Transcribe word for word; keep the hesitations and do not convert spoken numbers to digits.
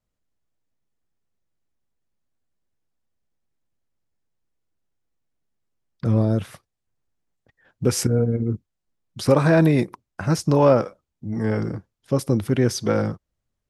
اه عارف. بس آه، بصراحة يعني حاسس ان هو فاست اند فيريوس بقى